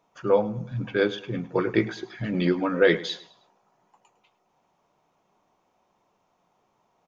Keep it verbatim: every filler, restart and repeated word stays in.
lifelong interest in politics and human rights.